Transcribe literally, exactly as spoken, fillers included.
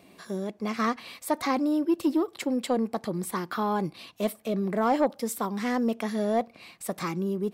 เฮิร์ตซ์นะคะสถานีวิทยุชุมชนปฐมสาคร เอฟ เอ็ม หนึ่งศูนย์หกจุดสองห้า เมกะเฮิรตซ์สถานีวิ